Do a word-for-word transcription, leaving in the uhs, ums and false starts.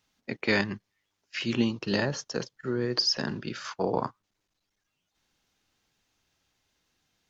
Again, feeling less desperate than before.